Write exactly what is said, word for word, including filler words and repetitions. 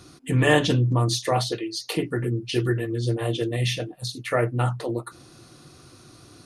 Imagined monstrosities capered and gibbered in his imagination as he tried not to look.